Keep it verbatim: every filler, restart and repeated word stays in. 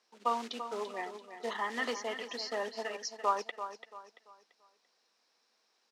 bounty program, Johanna decided to sell her exploit.